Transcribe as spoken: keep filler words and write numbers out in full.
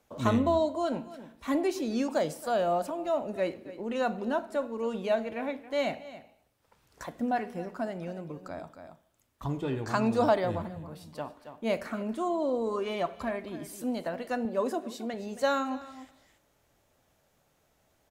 반복은 네. 반드시 이유가 있어요. 성경, 그러니까 우리가 문학적으로 이야기를 할 때 같은 말을 계속하는 이유는 뭘까요? 강조하려고, 강조하려고 하는, 하는 것이죠. 예, 강조의 역할이 있습니다. 그러니까 여기서 보시면 이 장